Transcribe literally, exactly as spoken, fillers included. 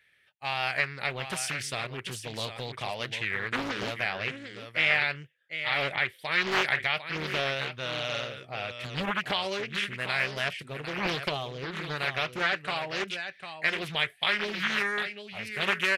Uh, and I went to CSUN, which is the local college here in the valley, and I I finally I got through the the, uh, community college, and then I left to go to the real college, and then I got to that college, and it was my final year. I was gonna get